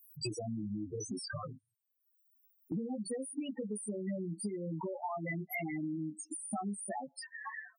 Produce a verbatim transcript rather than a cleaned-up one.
designing a new business card. You have just made the decision to go all in and sunset